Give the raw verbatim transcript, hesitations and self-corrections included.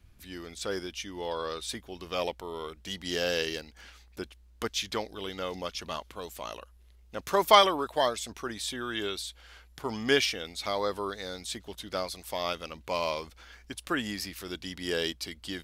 view and say that you are a S Q L developer or a D B A, and that, but you don't really know much about Profiler. Now, Profiler requires some pretty serious permissions. However, in S Q L two thousand five and above, it's pretty easy for the D B A to give